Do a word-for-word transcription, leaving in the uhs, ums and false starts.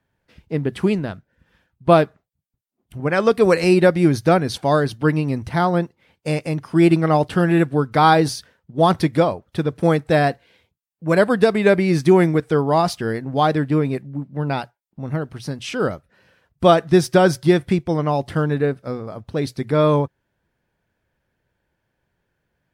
in between them. But when I look at what A E W has done as far as bringing in talent and, and creating an alternative where guys want to go, to the point that whatever W W E is doing with their roster and why they're doing it, we're not one hundred percent sure of. But this does give people an alternative, a, a place to go.